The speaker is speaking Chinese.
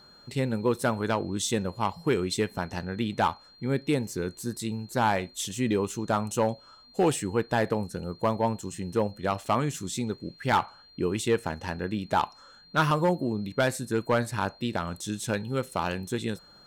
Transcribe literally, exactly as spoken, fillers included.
天能够站回到五日线的话，会有一些反弹的力道，因为电子的资金在持续流出当中，或许会带动整个观光族群中比较防御属性的股票有一些反弹的力道。那航空股礼拜四则观察低档的支撑，因为法人最近